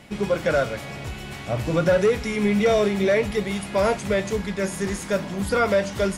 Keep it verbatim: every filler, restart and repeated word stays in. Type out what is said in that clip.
को बरकरार रखें। आपको बता दें टीम इंडिया और इंग्लैंड के बीच पांच मैचों की टेस्ट सीरीज का दूसरा मैच कल